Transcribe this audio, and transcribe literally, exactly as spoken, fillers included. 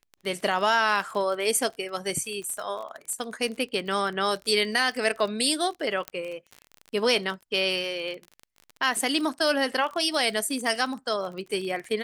del trabajo, de eso que vos decís, oh, son gente que no, no tienen nada que ver conmigo, pero que, que bueno, que ah, salimos todos los del trabajo y bueno, sí, salgamos todos, ¿viste? Y al final